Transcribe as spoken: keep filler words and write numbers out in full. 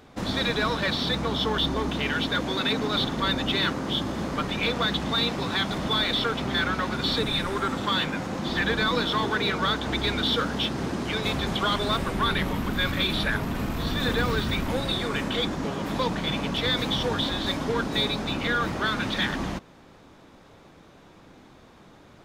Citadel has signal source locators that will enable us to find the jammers, but the AWACS plane will have to fly a search pattern over the city in order to find them. Citadel is already en route to begin the search. You need to throttle up and rendezvous with them ASAP. Citadel is the only unit capable of locating and jamming sources and coordinating the air and ground attack.